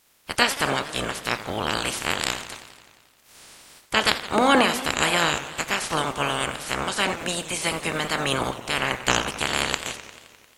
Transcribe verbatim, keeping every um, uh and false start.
Ja tästä mua kiinnostaa kuulla lisää. Täältä Muoniosta ajaa takas Lompoloon semmosen viitisenkymmentä minuuttia näin talvikeleillä.